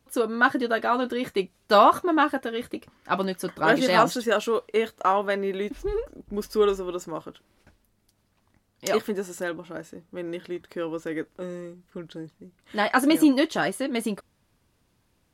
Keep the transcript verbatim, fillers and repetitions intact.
zu. Wir machen ja da gar nicht richtig. Doch, wir machen das richtig. Aber nicht so tragisch. Ich hasse es ja schon echt auch, wenn ich Leute muss zulassen, die das machen. Ja. Ich finde das selber scheiße, wenn ich Leute höre, die sagen, äh, voll scheiße. Nein, also wir ja. sind nicht scheiße, wir sind